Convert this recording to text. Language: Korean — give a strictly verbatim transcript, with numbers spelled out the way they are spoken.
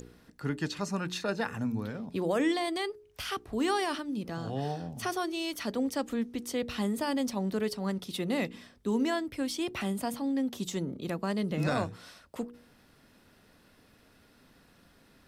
그렇게 차선을 칠하지 않은 거예요? 이 원래는 다 보여야 합니다. 오. 차선이 자동차 불빛을 반사하는 정도를 정한 기준을 노면 표시 반사 성능 기준이라고 하는데요. 네. 국